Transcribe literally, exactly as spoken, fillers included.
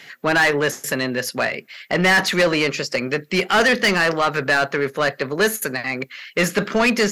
when I listen in this way. And that's really interesting. The, the other thing I love about the reflective listening is the point is